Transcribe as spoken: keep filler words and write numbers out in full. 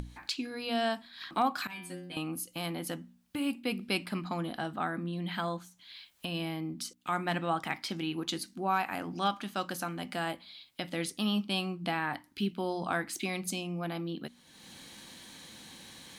bacteria, all kinds of things, and is a big, big, big component of our immune health and our metabolic activity, which is why I love to focus on the gut. If there's anything that people are experiencing when I meet with